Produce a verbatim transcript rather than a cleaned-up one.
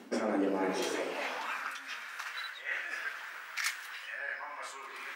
Sana jamani.